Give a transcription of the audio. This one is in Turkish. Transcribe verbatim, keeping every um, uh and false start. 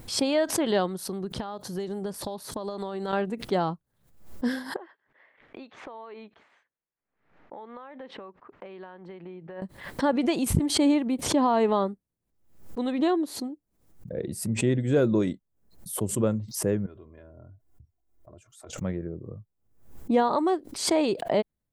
Şeyi hatırlıyor musun? Bu kağıt üzerinde sos falan oynardık ya. X O X. Onlar da çok eğlenceliydi. Ha bir de isim şehir bitki hayvan. Bunu biliyor musun? E, isim şehir güzeldi o. Sosu ben hiç sevmiyordum ya. Bana çok saçma geliyordu o. Ya ama şey e,